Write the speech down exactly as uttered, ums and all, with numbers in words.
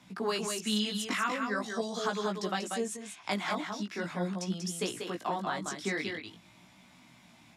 Giveaway speeds, power your whole huddle of devices, and help keep your home team safe with online security.